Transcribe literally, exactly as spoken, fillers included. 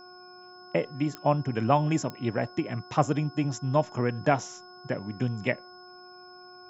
Add this on to the long list of erratic and puzzling things North Korea does that we don't get.